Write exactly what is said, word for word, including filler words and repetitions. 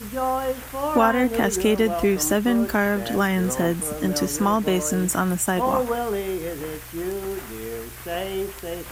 Water cascaded through seven carved lions' heads into small basins on the sidewalk.